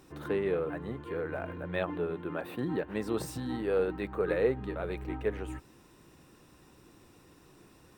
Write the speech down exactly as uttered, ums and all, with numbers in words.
Euh, Annick, la, la mère de, de ma fille, mais aussi euh, des collègues avec lesquels je suis